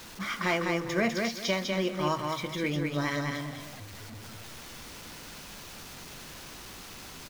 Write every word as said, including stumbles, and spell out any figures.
I will drift gently off to dreamland.